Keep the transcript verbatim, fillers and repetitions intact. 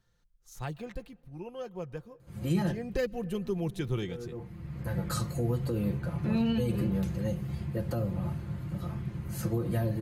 সাইকেলটা কি পুরনো একবার দেখো, চেনটাই পর্যন্ত মরচে ধরে গেছে। なんか加工というかメイクによってねやったのがなんかすごいや